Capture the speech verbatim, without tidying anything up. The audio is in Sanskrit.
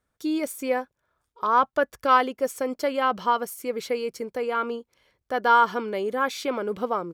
वित्तीयस्य आपत्कालिकसञ्चयाभावस्य विषये चिन्तयामि तदाहं नैराश्यम् अनुभवामि।